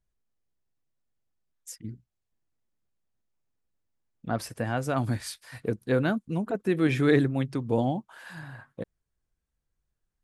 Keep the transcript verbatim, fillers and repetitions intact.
Sim. Mas você tem razão mesmo. Eu, eu não, nunca tive o joelho muito bom.